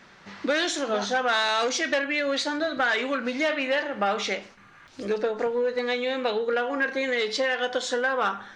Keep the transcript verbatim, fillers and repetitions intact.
Behoz, goza, ba, hause berbio esan dut, ba, igual mila bider, ba, hause. Gero probu beten gainoen, ba, guk lagun artean etxera gatozela, ba,